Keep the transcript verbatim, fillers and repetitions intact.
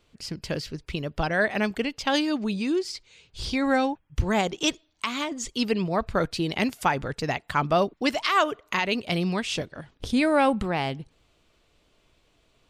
some toast with peanut butter. And I'm going to tell you, we used Hero bread. It adds even more protein and fiber to that combo without adding any more sugar. Hero bread.